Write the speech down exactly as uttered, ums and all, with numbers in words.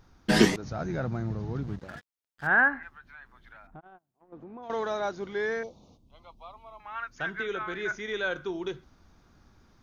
இந்த சாதிகார பையன் கூட ஓடி போயிட்டா. சும்மா ஓட விடாதா சொல்லு. எங்க பரம்பரமான சன் டிவில பெரிய சீரியலா எடுத்து விடு.